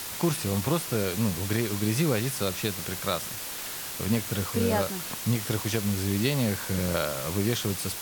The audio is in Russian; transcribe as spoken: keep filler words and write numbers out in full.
В курсе, он просто, ну, в грязи возиться вообще это прекрасно. В некоторых, в некоторых учебных заведениях вывешиваются